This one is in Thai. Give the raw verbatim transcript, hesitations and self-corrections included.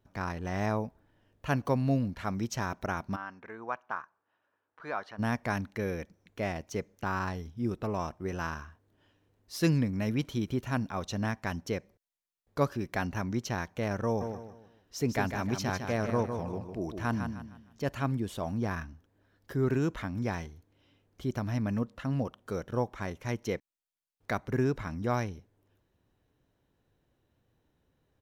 กายแล้วท่านก็มุ่งทำวิชาปราบมารหรือวัตตะเพื่อเอาชนะการเกิดแก่เจ็บตายอยู่ตลอดเวลาซึ่งหนึ่งในวิธีที่ท่านเอาชนะการเจ็บก็คือการทำวิชาแก้โรคซึ่งการทำวิชาแก้โรคของหลวงปู่ท่านจะทำอยู่สองอย่างคือรื้อผังใหญ่ที่ทำให้มนุษย์ทั้งหมดเกิดโรคภัยไข้เจ็บกับรื้อผังย่อย